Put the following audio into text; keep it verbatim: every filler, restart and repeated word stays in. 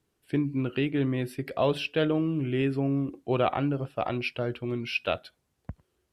Finden regelmäßig Ausstellungen, Lesungen oder andere Veranstaltungen statt.